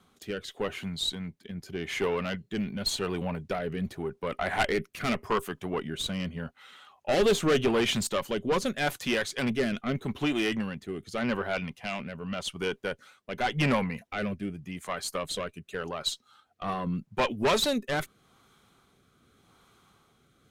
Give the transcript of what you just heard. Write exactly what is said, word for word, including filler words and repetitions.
T X questions in, in today's show, and I didn't necessarily want to dive into it, but I ha- it's kind of perfect to what you're saying here. All this regulation stuff, like wasn't F T X, and again, I'm completely ignorant to it because I never had an account, never messed with it. That like I, you know me, I don't do the DeFi stuff, so I could care less. Um, but wasn't F